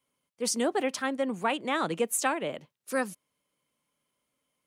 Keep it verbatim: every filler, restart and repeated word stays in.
There's no better time than right now to get started. For a